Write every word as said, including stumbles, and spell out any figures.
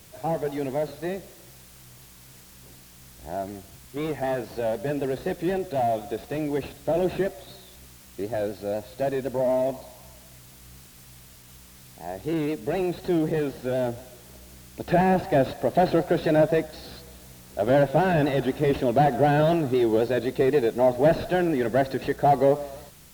Harvard University. Um, he has uh, been the recipient of distinguished fellowships. He has uh, studied abroad. Uh, he brings to his uh, task as professor of Christian ethics a very fine educational background. He was educated at Northwestern, the University of Chicago,